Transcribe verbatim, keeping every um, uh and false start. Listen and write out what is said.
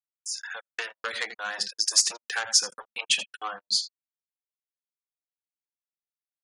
have been recognized as distinct taxa from ancient times.